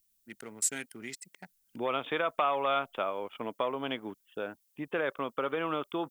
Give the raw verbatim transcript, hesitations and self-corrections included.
di promozione turistica. Buonasera Paola, ciao, sono Paolo Meneguzza. Ti telefono per avere un tuo